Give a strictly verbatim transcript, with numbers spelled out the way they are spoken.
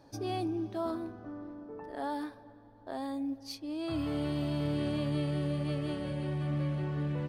心动的痕迹。